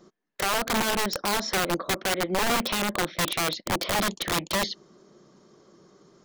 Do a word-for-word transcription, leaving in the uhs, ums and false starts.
The locomotives also incorporated new mechanical features intended to reduce